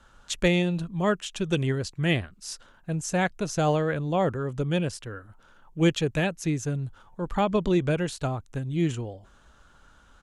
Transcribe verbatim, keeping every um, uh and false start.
Chband marched to the nearest manse and sacked the cellar and larder of the minister, which at that season were probably better stocked than usual.